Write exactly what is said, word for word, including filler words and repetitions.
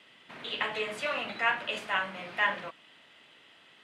Y atención en C A P está aumentando.